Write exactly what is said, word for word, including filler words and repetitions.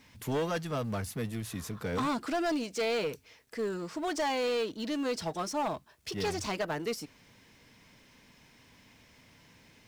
두어 가지만 말씀해 줄 수 있을까요? 아, 그러면 이제 그 후보자의 이름을 적어서 피켓을 예. 자기가 만들 수 있고